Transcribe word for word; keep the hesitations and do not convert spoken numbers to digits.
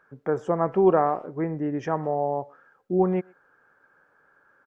per sua natura, quindi diciamo unico.